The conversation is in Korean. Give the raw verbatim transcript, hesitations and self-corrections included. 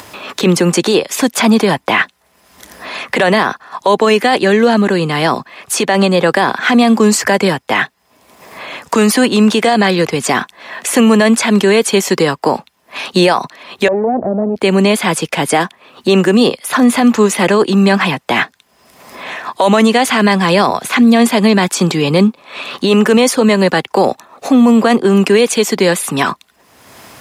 김종직이 소찬이 되었다. 그러나 어버이가 연로함으로 인하여 지방에 내려가 함양군수가 되었다. 군수 임기가 만료되자 승문원 참교에 제수되었고 이어 연로한 어머니 때문에 사직하자 임금이 선삼부사로 임명하였다. 어머니가 사망하여 삼 년상을 마친 뒤에는 임금의 소명을 받고 홍문관 응교에 제수되었으며